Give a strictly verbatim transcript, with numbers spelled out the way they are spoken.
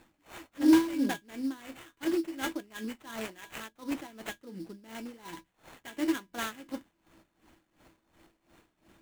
มันเป็นแบบนั้นไหมเพราะจริงๆแล้วผลงานวิจัยนะคะก็วิจัยมาจากกลุ่มคุณแม่นี่แหละแต่ถ้าถามปลาให้ทบ